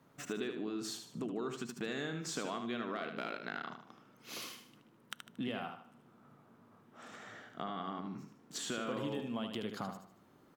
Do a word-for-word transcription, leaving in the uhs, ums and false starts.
that it was the worst it's been, so I'm going to write about it now. Yeah. Um. So, but he didn't like get a con-